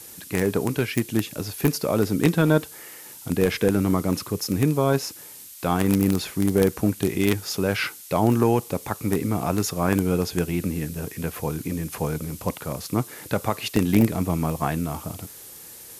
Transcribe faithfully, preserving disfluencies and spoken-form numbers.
Gehälter unterschiedlich. Also findest du alles im Internet. An der Stelle nochmal ganz kurz ein Hinweis. dein Freeway punkt de slash download. Da packen wir immer alles rein, über das wir reden hier in der, in der Folge, in den Folgen im Podcast. Ne? Da packe ich den Link einfach mal rein nachher.